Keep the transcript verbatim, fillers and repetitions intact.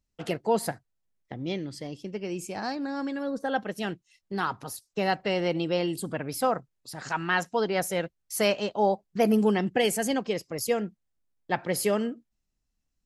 cualquier cosa. También, o sea, hay gente que dice, ay, no, a mí no me gusta la presión. No, pues quédate de nivel supervisor. O sea, jamás podría ser C E O de ninguna empresa si no quieres presión. La presión